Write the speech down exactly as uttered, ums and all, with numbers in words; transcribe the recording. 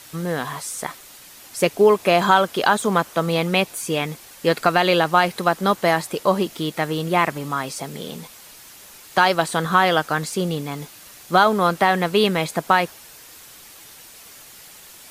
myöhässä. Se kulkee halki asumattomien metsien, jotka välillä vaihtuvat nopeasti ohikiitäviin järvimaisemiin. Taivas on hailakan sininen. Vaunu on täynnä viimeistä paikkaa.